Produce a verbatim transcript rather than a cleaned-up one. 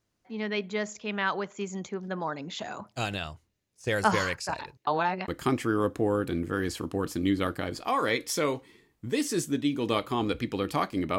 You know, they just came out with season two of The Morning Show. I know. Sarah's oh, very excited. Oh, I got- the Country Report and various reports and news archives. All right, so this is the Deagle dot com that people are talking about.